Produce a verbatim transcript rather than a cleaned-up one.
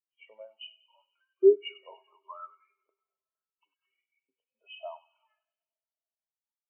instruments on the bridge of the violin to the sound.